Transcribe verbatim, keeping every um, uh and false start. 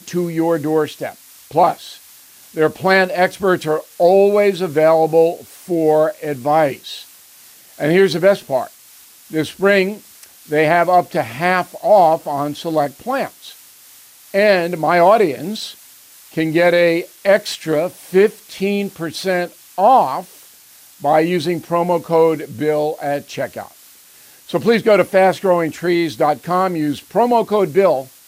to your doorstep. Plus, their plant experts are always available for advice. And here's the best part. This spring, they have up to half off on select plants. And my audience can get an extra fifteen percent off by using promo code BILL at checkout. So please go to fast growing trees dot com, use promo code BILL